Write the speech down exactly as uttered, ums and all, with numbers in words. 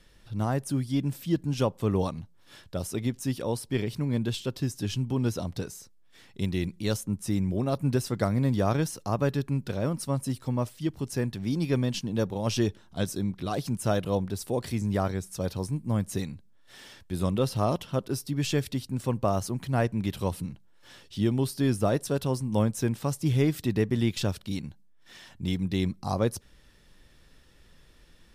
nahezu jeden vierten Job verloren. Das ergibt sich aus Berechnungen des Statistischen Bundesamtes. In den ersten zehn Monaten des vergangenen Jahres arbeiteten dreiundzwanzig Komma vier Prozent weniger Menschen in der Branche als im gleichen Zeitraum des Vorkrisenjahres zweitausendneunzehn. Besonders hart hat es die Beschäftigten von Bars und Kneipen getroffen. Hier musste seit zweitausendneunzehn fast die Hälfte der Belegschaft gehen. Neben dem Arbeits